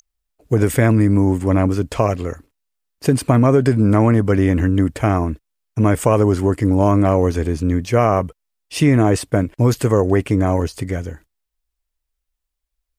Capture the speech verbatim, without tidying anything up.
where the family moved when I was a toddler. Since my mother didn't know anybody in her new town, and my father was working long hours at his new job, she and I spent most of our waking hours together.